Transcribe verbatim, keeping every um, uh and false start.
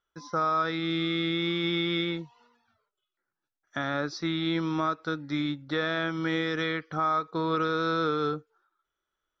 ਸਾਈ। ਐਸੀ ਮਤ ਦੀਜੈ ਮੇਰੇ ਠਾਕੁਰ,